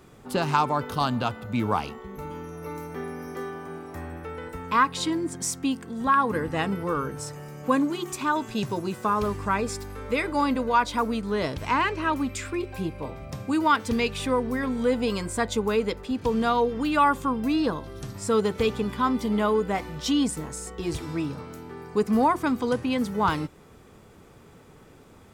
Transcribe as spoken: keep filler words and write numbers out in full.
to have our conduct be right. Actions speak louder than words. When we tell people we follow Christ, they're going to watch how we live and how we treat people. We want to make sure we're living in such a way that people know we are for real, so that they can come to know that Jesus is real. With more from Philippians one,